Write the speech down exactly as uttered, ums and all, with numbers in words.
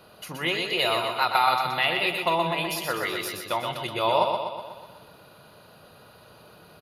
Reading about medical mysteries, don't you?